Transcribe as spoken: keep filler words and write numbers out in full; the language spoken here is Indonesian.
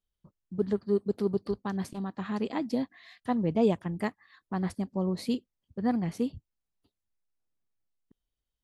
betul-betul panasnya matahari aja. Kan beda ya kan Kak, panasnya polusi, bener nggak sih?